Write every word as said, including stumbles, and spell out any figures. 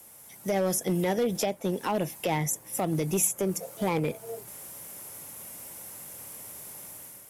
There was another jetting out of gas from the distant planet.